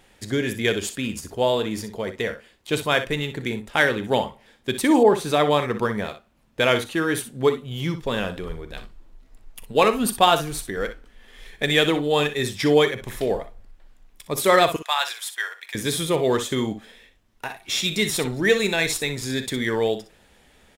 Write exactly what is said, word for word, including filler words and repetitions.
as good as the other speeds. The quality isn't quite there. Just my opinion, could be entirely wrong. The two horses I wanted to bring up that I was curious what you plan on doing with them. One of them is Positive Spirit, and the other one is Joy Epifora. Let's start off with Positive Spirit, because this was a horse who, uh, she did some really nice things as a two-year-old.